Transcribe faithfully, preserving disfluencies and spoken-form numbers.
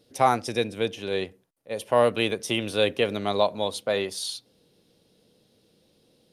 talented individually. It's probably that teams are giving them a lot more space.